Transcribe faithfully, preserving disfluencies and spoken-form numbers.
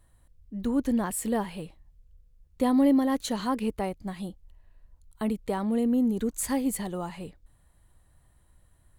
दूध नासलं आहे, त्यामुळे मला चहा घेता येत नाही आणि त्यामुळे मी निरुत्साही झालो आहे.